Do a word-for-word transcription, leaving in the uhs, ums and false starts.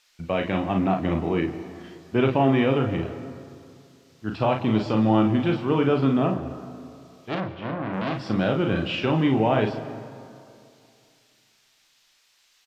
by gum, I'm not going to believe. But if on the other hand, you're talking to someone who just really doesn't know, yeah, yeah, I want some evidence, show me why.